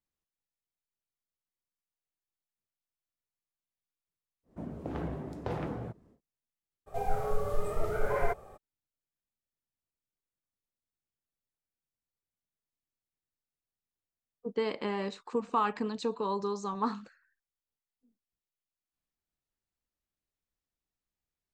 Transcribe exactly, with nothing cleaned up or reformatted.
Bir de e, şu kur farkının çok olduğu zaman.